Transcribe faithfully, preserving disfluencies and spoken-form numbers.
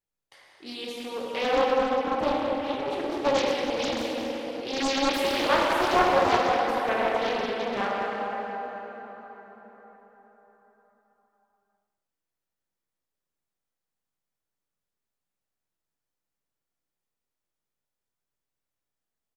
Isso, eu não tenho nenhum tipo de experiência com isso. E assim, eu acho que você já pode fazer para ele, legal.